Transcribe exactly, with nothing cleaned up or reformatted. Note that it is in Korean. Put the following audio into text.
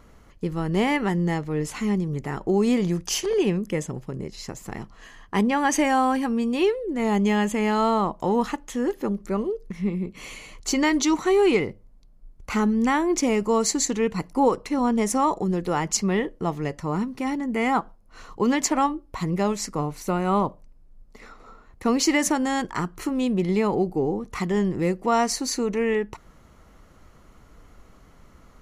이번에 만나볼 사연입니다. 오일육칠님께서 보내주셨어요. 안녕하세요, 현미님. 네, 안녕하세요. 오, 하트 뿅뿅. 지난주 화요일 담낭 제거 수술을 받고 퇴원해서 오늘도 아침을 러브레터와 함께 하는데요. 오늘처럼 반가울 수가 없어요. 병실에서는 아픔이 밀려오고 다른 외과 수술을